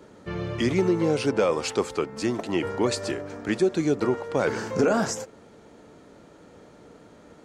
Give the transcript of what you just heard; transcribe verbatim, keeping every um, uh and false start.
Ирина не ожидала, что в тот день к ней в гости придет ее друг Павел. Здравствуй.